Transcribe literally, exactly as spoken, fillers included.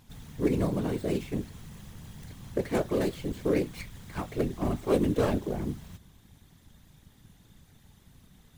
renormalization. The calculations for each coupling are a Feynman diagram.